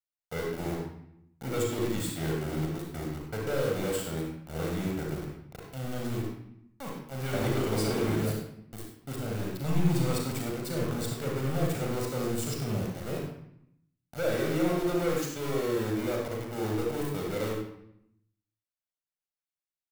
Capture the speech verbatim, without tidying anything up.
Поэтому даже теоретически я это не допустим. Хотя наши владельцы они как раз это. Но не будем раскручивать эту тему, насколько я понимаю, вчера вы рассказывали все, что можно, да? Да, я, я могу добавить, что на протокол допроса